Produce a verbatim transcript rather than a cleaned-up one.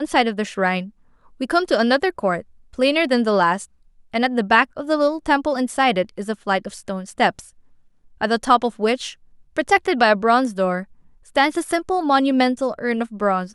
one side of the shrine, we come to another court, plainer than the last, and at the back of the little temple inside it is a flight of stone steps, at the top of which, protected by a bronze door, stands a simple monumental urn of bronze